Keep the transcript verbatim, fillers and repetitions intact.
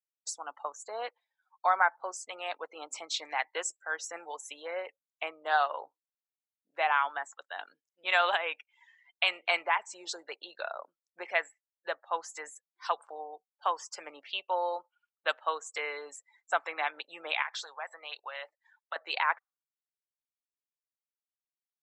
just want to post it? Or am I posting it with the intention that this person will see it and know that I'll mess with them? You know, like, and, and that's usually the ego, because the post is helpful post to many people. The post is something that you may actually resonate with, but the act